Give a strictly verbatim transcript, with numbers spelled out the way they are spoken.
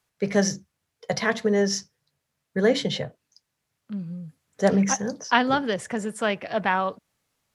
because attachment is relationship. Mm-hmm. Does that make sense? I, I love this because it's like about